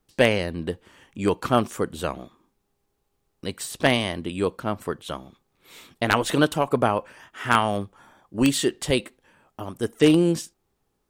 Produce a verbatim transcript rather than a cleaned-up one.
expand your comfort zone. Expand your comfort zone. And I was going to talk about how we should take um, the things